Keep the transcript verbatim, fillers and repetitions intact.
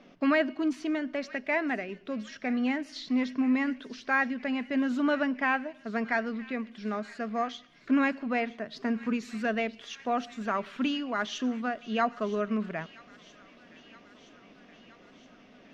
Como é de conhecimento desta Câmara e de todos os caminhances, neste momento o estádio tem apenas uma bancada, a bancada do tempo dos nossos avós, que não é coberta, estando por isso os adeptos expostos ao frio, à chuva e ao calor no verão.